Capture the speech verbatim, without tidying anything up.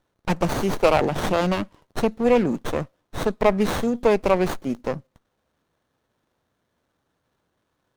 Ad assistere alla scena c'è pure Lucio, sopravvissuto e travestito.